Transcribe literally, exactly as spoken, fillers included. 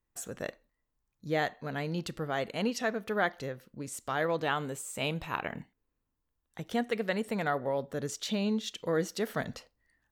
with it. Yet, when I need to provide any type of directive, we spiral down the same pattern. I can't think of anything in our world that has changed or is different.